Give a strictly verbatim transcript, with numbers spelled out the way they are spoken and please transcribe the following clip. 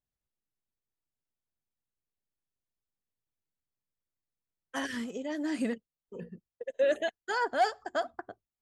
ああ、いらないです。